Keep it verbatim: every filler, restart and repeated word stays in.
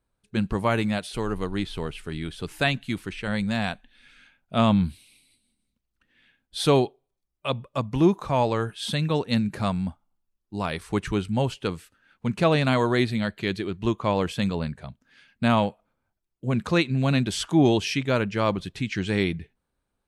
been providing that sort of a resource for you. So thank you for sharing that. Um, so a, a blue-collar, single-income life, which was most of, when Kelly and I were raising our kids, it was blue-collar, single income. Now, when Clayton went into school, she got a job as a teacher's aide